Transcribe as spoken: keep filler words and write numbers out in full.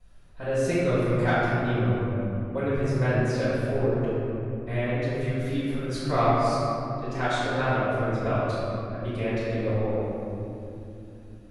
At a signal from Captain Nemo, one of his men stepped forward, and, a few feet from his cross, detached a mallet from his belt and began to dig a hole.